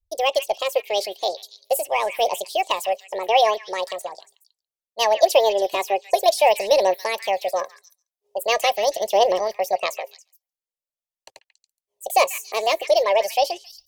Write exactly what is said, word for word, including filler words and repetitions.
Redirected to the password creation page. This is where I will create a secure password for my very own MyAccounts login. Now, when entering in your new password, please make sure it's a minimum of five characters long. It's now time for me to enter in my own personal password. Success! I have now completed my registration.